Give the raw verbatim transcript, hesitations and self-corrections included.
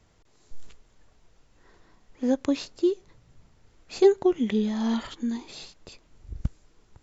запусти сингулярность